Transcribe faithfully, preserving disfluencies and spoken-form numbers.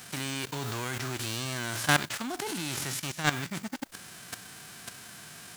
aquele odor de urina, sabe? Tipo, uma delícia, assim, sabe?